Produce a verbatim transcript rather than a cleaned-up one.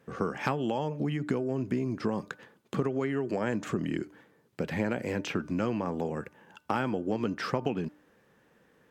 her, "How long will you go on being drunk? Put away your wine from you." But Hannah answered, "No, my lord, I am a woman troubled in